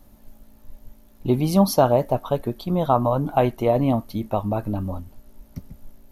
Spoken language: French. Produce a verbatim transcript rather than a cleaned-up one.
Les visions s'arrêtent après que Kiméramon a été anéanti par Magnamon.